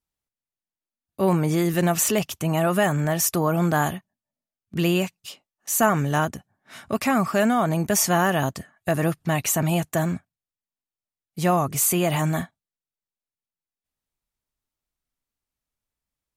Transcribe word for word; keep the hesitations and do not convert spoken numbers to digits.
Omgiven av släktingar och vänner står hon där, blek, samlad och kanske en aning besvärad över uppmärksamheten. Jag ser henne.